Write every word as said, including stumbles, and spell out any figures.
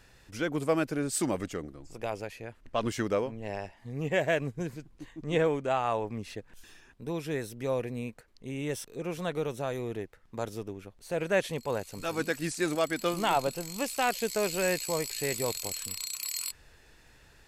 W brzegu dwa metry suma wyciągnął. Zgadza się. Panu się udało? Nie, nie, nie udało mi się. Duży jest zbiornik i jest różnego rodzaju ryb, bardzo dużo. Serdecznie polecam. Nawet jak nic nie złapie, to... Nawet, wystarczy to, że człowiek przyjedzie odpocznie.